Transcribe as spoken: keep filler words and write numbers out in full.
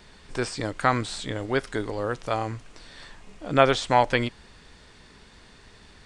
This, you know, comes, you know, with Google Earth. Um, another small thing.